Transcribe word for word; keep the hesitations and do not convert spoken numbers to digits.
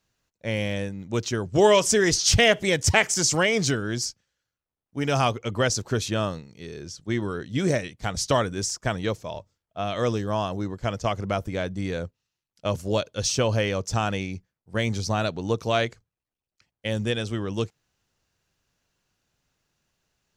And with your World Series champion Texas Rangers, we know how aggressive Chris Young is. We were, you had kind of started this, kind of your fault. Uh, earlier on, we were kind of talking about the idea of what a Shohei Ohtani Rangers lineup would look like. And then as we were looking